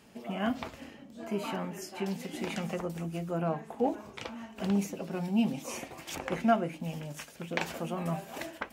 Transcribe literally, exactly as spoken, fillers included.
tysiąc dziewięćset sześćdziesiątego drugiego roku minister obrony Niemiec, tych nowych Niemiec, którzy utworzono